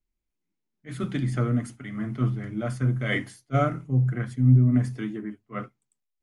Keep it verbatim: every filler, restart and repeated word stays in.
Es utilizado en experimentos de Laser Gate Star o creación de una estrella virtual.